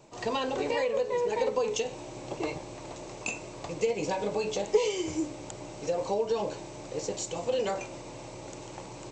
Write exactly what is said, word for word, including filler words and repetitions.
Come on, don't be afraid of it. He's not going to bite you. Okay. He's dead. He's not going to bite you. He's out of cold junk. I said stuff it in there.